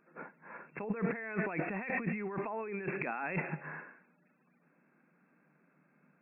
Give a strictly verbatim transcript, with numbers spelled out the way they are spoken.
told their parents, like, to heck with you, we're following this guy.